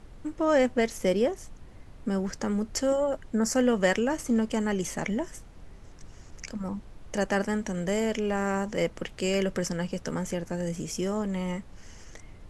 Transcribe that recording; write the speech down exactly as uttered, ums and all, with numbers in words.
¿Puedes ver series? Me gusta mucho no solo verlas, sino que analizarlas, como tratar de entenderlas, de por qué los personajes toman ciertas decisiones.